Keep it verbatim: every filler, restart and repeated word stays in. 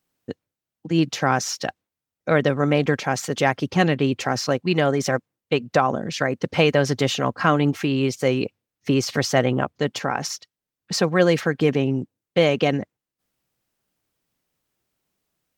lead trust or the remainder trust, the Jackie Kennedy Trust, like we know these are big dollars, right? To pay those additional accounting fees, the fees for setting up the trust. So really for giving big. And